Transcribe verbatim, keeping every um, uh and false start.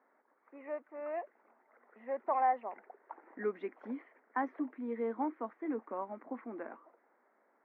Si je peux, je tends la jambe. L'objectif, assouplir et renforcer le corps en profondeur.